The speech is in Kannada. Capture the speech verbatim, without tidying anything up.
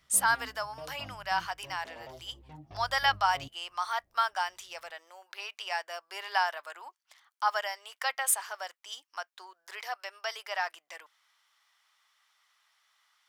ಸಾವಿರದ ಒಂಬೈನೂರ ಹದಿನಾರರಲ್ಲಿ ಮೊದಲ ಬಾರಿಗೆ ಮಹಾತ್ಮ ಗಾಂಧಿಯವರನ್ನು ಭೇಟಿಯಾದ ಬಿರ್ಲಾರವರು ಅವರ ನಿಕಟ ಸಹವರ್ತಿ ಮತ್ತು ದೃಢ ಬೆಂಬಲಿಗರಾಗಿದ್ದರು.